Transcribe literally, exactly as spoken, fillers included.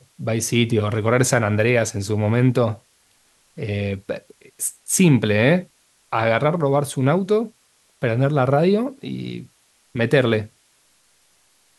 Vice City o recorrer San Andreas en su momento. Eh, pe- simple, ¿eh? Agarrar, robarse un auto, prender la radio y meterle.